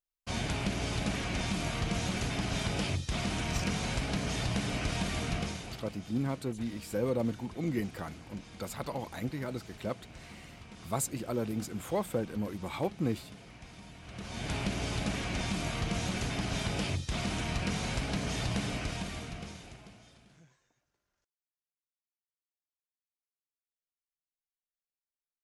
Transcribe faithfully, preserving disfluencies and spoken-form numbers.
Strategien hatte, wie ich selber damit gut umgehen kann. Und das hat auch eigentlich alles geklappt. Was ich allerdings im Vorfeld immer überhaupt nicht